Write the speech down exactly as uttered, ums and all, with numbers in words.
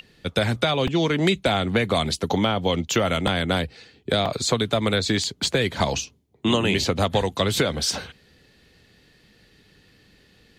Että eihän täällä on juuri mitään vegaanista, kun mä voin syödä näin ja näin. Ja se oli tämmöinen siis steakhouse, no niin. missä tämä porukka oli syömässä.